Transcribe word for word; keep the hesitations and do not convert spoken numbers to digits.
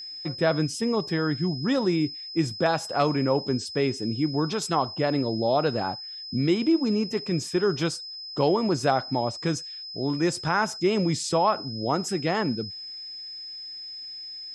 Devin Singletary, who really is best out in open space, and he we're just not getting a lot of that. Maybe we need to consider just going with Zach Moss, because this past game we saw it once again. The